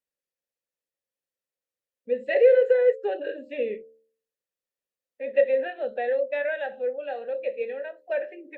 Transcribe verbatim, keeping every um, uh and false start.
¿En serio no sabes conducir? Si te piensas montar un carro a la Fórmula uno que tiene una fuerza increíble.